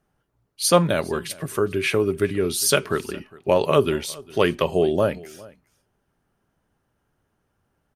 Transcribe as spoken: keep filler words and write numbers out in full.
Some networks preferred to show the videos separately, while others played the whole length.